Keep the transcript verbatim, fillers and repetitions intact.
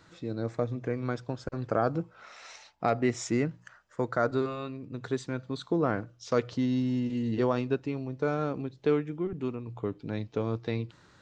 né? Eu faço um treino mais concentrado, A B C, focado no crescimento muscular. Só que eu ainda tenho muita, muito teor de gordura no corpo, né? Então eu tenho